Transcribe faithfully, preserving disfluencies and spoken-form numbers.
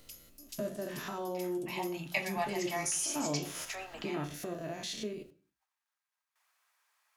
of the whole everyone has a very sensitive dream again. You know, for actually